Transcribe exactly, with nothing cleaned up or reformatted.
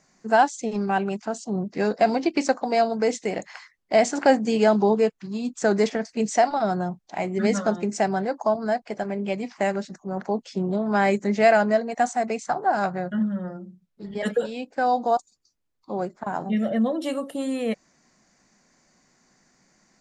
Dá sim, me alimento assim. Eu, é muito difícil eu comer uma besteira. Essas coisas de hambúrguer, pizza, eu deixo para fim de semana. Aí, de vez em quando, fim Uhum. de semana, eu como, né? Porque também ninguém é de ferro, eu gosto de comer um pouquinho. Mas, no geral, minha alimentação é bem saudável. Uhum. E Eu, tô- aí que eu gosto. Oi, fala. eu não eu não digo que